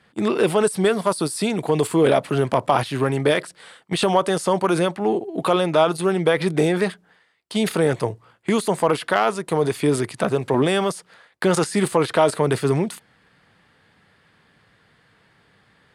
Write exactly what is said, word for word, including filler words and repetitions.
E levando esse mesmo raciocínio, quando eu fui olhar, por exemplo, a parte de running backs, me chamou a atenção, por exemplo, o calendário dos running backs de Denver, que enfrentam Houston fora de casa, que é uma defesa que está tendo problemas, Kansas City fora de casa, que é uma defesa muito